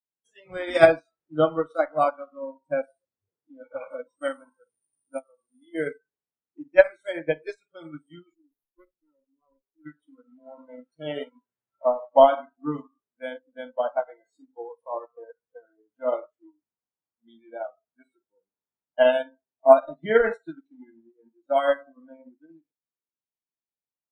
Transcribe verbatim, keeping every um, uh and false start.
seeing lady has a number of psychological tests, you know, uh, experiments for a number of years. It demonstrated that discipline was usually quicker and more adhered to and more maintained uh, by the group than, than by having a simple authoritarian judge who meted out discipline. And uh, adherence to the community and desire to remain within the